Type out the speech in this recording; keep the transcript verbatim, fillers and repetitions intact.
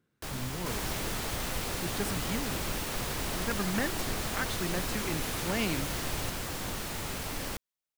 Morals, which doesn't heal you. It was never meant to. It's actually meant to inflame